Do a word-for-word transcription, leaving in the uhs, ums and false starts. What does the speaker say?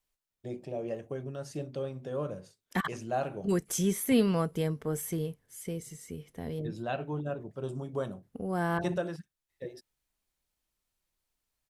Le clavé al juego unas ciento veinte horas. Es largo, Muchísimo tiempo, sí. Sí, sí, sí, está bien. es largo, largo, pero es muy bueno. ¿Qué Wow. tal es?